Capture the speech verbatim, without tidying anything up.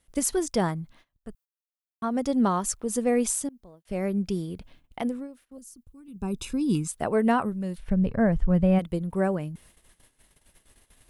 This was done, but the Mohammedan mosque was a very simple affair indeed, and the roof was supported by trees that were not removed from the earth where they had been growing.